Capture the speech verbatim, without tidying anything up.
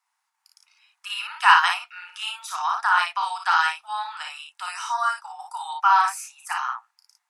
點解唔見咗大埔大光里對開嗰個巴士站？